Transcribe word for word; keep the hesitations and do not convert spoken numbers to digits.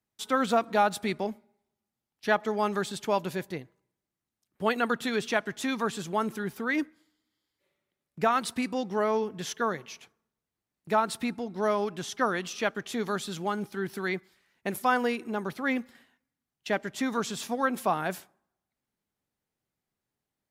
stirs up God's people. Chapter one, verses twelve to fifteen. Point number two is chapter two, verses one through three. God's people grow discouraged. God's people grow discouraged. Chapter two, verses one through three. And finally, number three, chapter two, verses four and five.